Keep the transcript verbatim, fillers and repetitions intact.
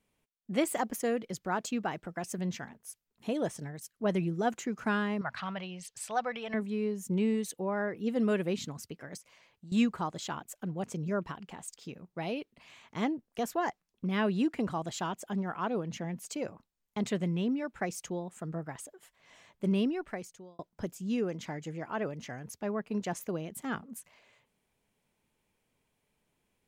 This episode is brought to you by Progressive Insurance. Hey, listeners, whether you love true crime or comedies, celebrity interviews, news, or even motivational speakers, you call the shots on what's in your podcast queue, right? And guess what? Now you can call the shots on your auto insurance, too. Enter the Name Your Price tool from Progressive. The Name Your Price tool puts you in charge of your auto insurance by working just the way it sounds.